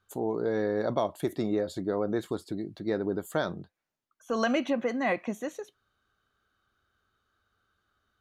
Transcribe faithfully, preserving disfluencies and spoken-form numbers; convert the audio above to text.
for uh, about fifteen years ago, and this was to, together with a friend. So let me jump in there, because this is